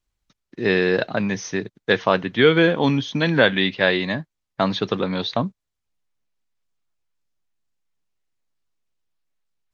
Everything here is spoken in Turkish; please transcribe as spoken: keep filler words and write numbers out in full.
Ee, annesi vefat ediyor ve onun üstünden ilerliyor hikaye yine. Yanlış hatırlamıyorsam.